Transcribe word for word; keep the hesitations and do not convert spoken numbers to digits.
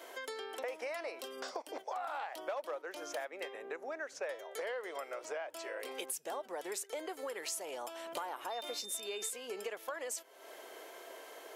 Hey, Kenny. What? Bell Brothers is having an end of winter sale. Everyone knows that, Jerry. It's Bell Brothers end of winter sale. Buy a high efficiency A C and get a furnace